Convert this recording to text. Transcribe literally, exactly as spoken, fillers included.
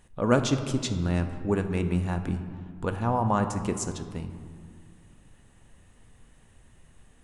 A wretched kitchen lamp would have made me happy, but how am I to get such a thing?